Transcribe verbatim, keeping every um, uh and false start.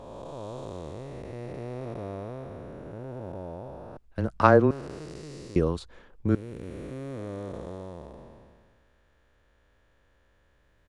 And idle wheels move.